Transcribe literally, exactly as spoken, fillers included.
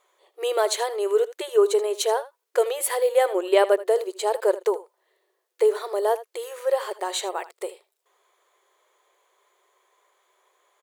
मी माझ्या निवृत्ती योजनेच्या कमी झालेल्या मूल्याबद्दल विचार करतो तेव्हा मला तीव्र हताशा वाटते.